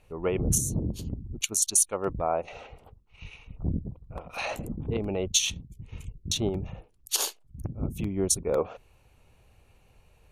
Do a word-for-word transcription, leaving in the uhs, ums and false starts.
the ramus, which was discovered by uh, A M N H team a few years ago.